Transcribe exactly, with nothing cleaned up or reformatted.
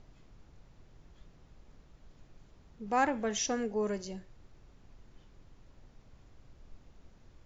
бар в большом городе